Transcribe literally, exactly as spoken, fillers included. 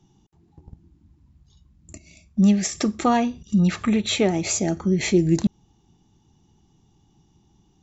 Не выступай и не включай всякую фигню.